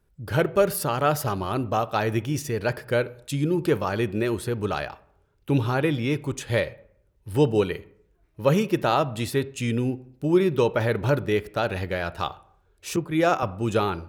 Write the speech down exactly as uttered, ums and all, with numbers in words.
گھر پر سارا سامان باقاعدگی سے رکھ کر چینو کے والد نے اسے بلایا، تمہارے لیے کچھ ہے؟ وہ بولے، وہی کتاب جسے چینو پوری دوپہر بھر دیکھتا رہ گیا تھا، شکریہ ابو جان۔